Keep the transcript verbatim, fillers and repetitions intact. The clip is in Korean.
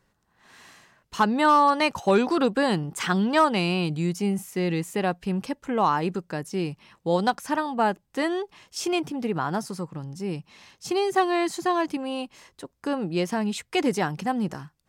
반면에 걸그룹은 작년에 뉴진스, 르세라핌, 케플러, 아이브까지 워낙 사랑받은 신인 팀들이 많았어서 그런지 신인상을 수상할 팀이 조금 예상이 쉽게 되지 않긴 합니다.